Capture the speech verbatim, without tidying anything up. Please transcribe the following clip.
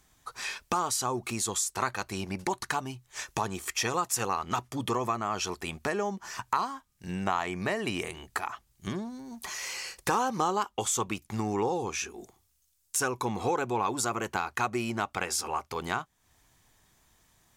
Pásavky so strakatými bodkami, pani včela celá napudrovaná žltým peľom a najmä Lienka. Hmm, tá mala osobitnú lóžu. Celkom hore bola uzavretá kabína pre Zlatoňa